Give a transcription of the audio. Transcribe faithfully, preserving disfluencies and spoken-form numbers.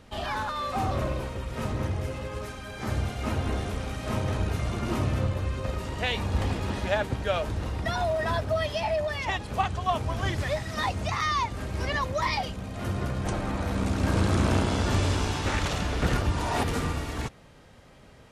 Hey, you have to go. No, we're not going anywhere. Kids, buckle up. We're leaving. This is my dad. We're gonna wait.